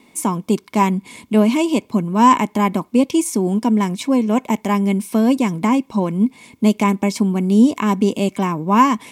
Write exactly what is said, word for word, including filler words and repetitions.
สองติดกันโดยให้เหตุผลว่าอัตราดอกเบี้ยที่สูงกำลังช่วยลดอัตราเงินเฟ้ออย่างได้ผลในการประชุมวันนี้ อาร์ บี เอ กล่าวว่า